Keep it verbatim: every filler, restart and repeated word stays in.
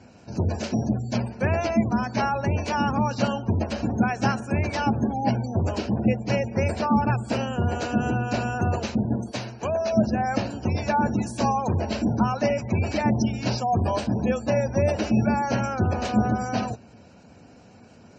Vem Magalenha, Rojão, traz a senha pro E T tem coração. Hoje é um dia de sol, alegria de xodó, meu dever de verão.